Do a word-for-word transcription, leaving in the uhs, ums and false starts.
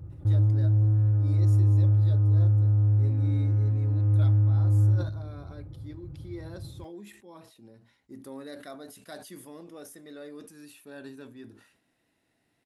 de atleta. E esse exemplo de atleta, ele, ele ultrapassa a, aquilo que é só o esporte, né? Então ele acaba te cativando a ser melhor em outras esferas da vida.